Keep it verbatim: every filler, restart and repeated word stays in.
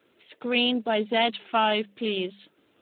screen by Z five, please.